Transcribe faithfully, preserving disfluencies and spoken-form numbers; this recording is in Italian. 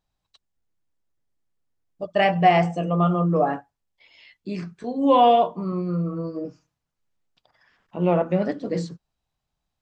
Potrebbe esserlo, ma non lo è. Il tuo, mm, allora abbiamo detto che so-